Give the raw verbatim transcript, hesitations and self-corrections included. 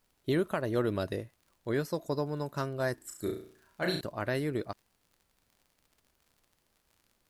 昼から夜まで、およそ子供の考えつく、ありとあらゆる